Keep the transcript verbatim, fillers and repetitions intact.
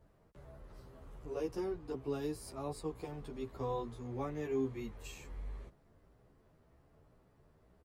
Later, the place also came to be called Wanneroo Beach.